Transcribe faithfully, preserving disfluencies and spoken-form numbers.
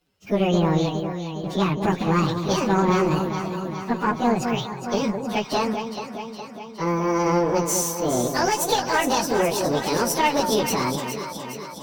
Scooter, you know, you, if you had a broken leg, you just roll around that. Football field is great. Yeah, let's check Jen. Uh, let's see. Oh, let's get our best commercial weekend. I'll start with you, Todd.